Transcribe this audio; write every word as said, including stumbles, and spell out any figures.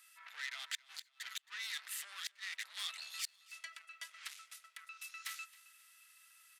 Great options to three and four stage models.